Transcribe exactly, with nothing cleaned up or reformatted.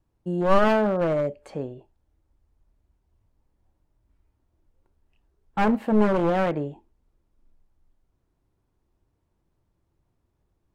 Unfamiliarity. Unfamiliarity.